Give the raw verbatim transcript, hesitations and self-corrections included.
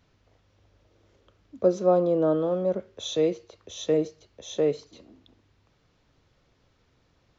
позвони на номер шесть шесть шесть